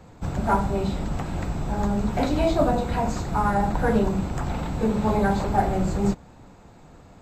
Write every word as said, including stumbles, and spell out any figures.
proclamation. Um, educational budget cuts are hurting the performing arts departments.